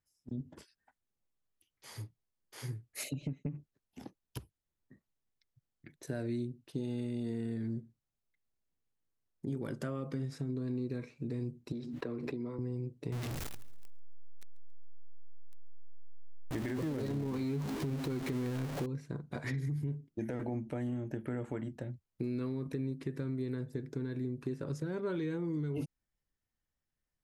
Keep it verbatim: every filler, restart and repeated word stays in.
Sabí que igual estaba pensando en ir al dentista últimamente. Yo creo que igual Podemos ir juntos que me da cosa. yo te acompaño, te espero afuerita. No tenés que también hacerte una limpieza. O sea, en realidad me gusta